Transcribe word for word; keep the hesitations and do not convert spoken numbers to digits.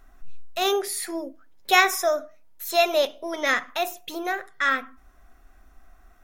En su caso tiene una espina "A".